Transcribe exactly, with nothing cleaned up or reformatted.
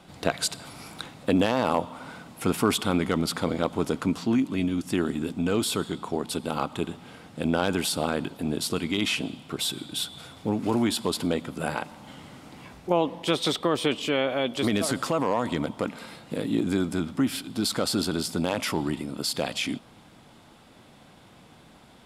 text. And now, for the first time, the government's coming up with a completely new theory that no circuit courts adopted and neither side in this litigation pursues. What, what are we supposed to make of that? Well, Justice Gorsuch, uh, just I mean, it's a clever argument, but uh, you, the, the brief discusses it as the natural reading of the statute.